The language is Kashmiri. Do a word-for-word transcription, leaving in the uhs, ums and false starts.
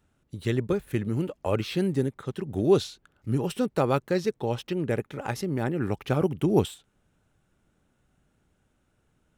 ییٚلہ بہٕ فلمہ ہنٛد آڈیشن دنہٕ خٲطرٕ گوس، مےٚ اوس نہٕ توقع ز کاسٹنگ ڈایریکٹر آسہ میانِہ لۄکچارک دوست۔